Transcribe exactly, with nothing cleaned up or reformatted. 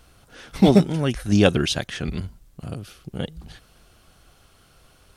Well, like the other section of... Right?